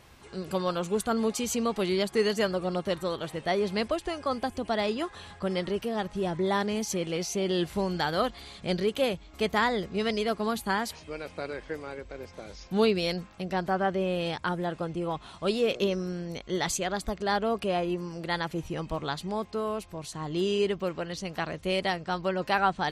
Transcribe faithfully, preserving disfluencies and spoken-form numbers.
como nos gustan muchísimo, pues yo ya estoy deseando conocer todos los detalles. Me he puesto en contacto para ello con Enrique García Blanes, él es el fundador. Enrique, ¿qué tal? Bienvenido, ¿cómo estás? Buenas tardes, Gemma, ¿qué tal estás? Muy bien, encantada de hablar contigo. Oye, eh, la Sierra está claro que hay gran afición por las motos, por salir, por ponerse en carretera, en campo, en lo que haga falta.